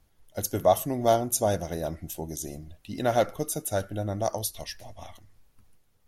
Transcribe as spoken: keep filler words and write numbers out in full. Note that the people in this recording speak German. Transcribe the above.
Als Bewaffnung waren zwei Varianten vorgesehen, die innerhalb kurzer Zeit miteinander austauschbar waren.